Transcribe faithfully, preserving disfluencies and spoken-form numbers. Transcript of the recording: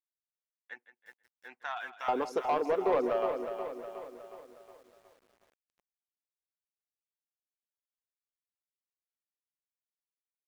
انت انت نفس الحوار برضه ولا؟